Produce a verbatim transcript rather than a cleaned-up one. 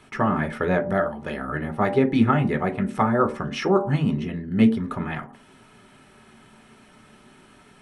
try for that barrel there, and if I get behind it, I can fire from short range and make him come out.